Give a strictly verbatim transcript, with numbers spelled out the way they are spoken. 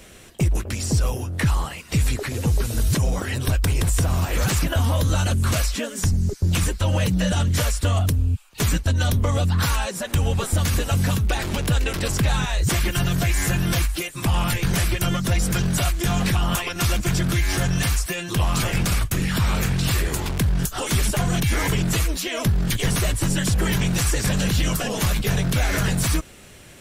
It would be so kind if you could open the door and let me inside. You're asking a whole lot of questions. Is it the way that I'm dressed up? Is it the number of eyes? I knew it was something. I'll come back with a new disguise. Take another face and make it mine. Making a replacement of your kind. Another picture creature next in line. Behind you. Oh, you saw right through me, didn't you? Your senses are screaming, this isn't a human. Oh, I'm getting better and stupid.